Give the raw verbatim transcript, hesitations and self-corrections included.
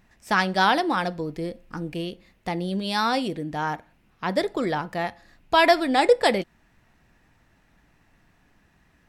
சாயங்காலம் ஆனபோது அங்கே தனிமையாயிருந்தார். அதற்குள்ளாக படவு நடுக்கடல்